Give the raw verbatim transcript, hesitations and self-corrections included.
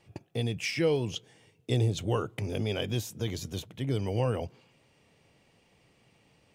And it shows in his work. I mean, I, this, like I said, this particular memorial,